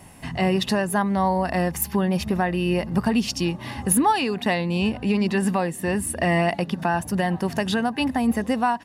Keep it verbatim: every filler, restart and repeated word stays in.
Jeszcze za mną wspólnie śpiewali wokaliści z mojej uczelni, Uni Jazz Voices, ekipa studentów, także no piękna inicjatywa.